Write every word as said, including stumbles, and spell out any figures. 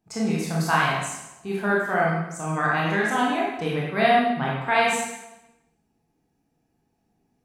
to News from Science. You've heard from some of our editors on here, David Grimm, Mike Price,